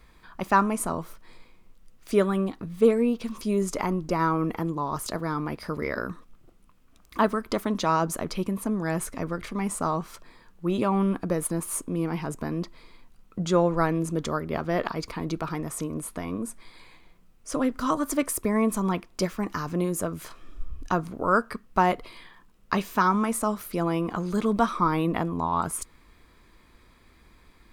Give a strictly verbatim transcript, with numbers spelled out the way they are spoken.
I found myself feeling very confused and down and lost around my career. I've worked different jobs. I've taken some risk. I've worked for myself. We own a business, me and my husband. Joel runs majority of it. I kind of do behind the scenes things. So I've got lots of experience on like different avenues of of work, but I found myself feeling a little behind and lost.